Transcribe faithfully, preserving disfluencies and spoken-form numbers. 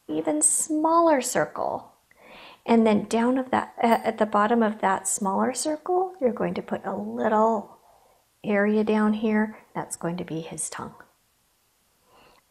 even smaller circle. And then down of that, uh, at the bottom of that smaller circle, you're going to put a little area down here. That's going to be his tongue.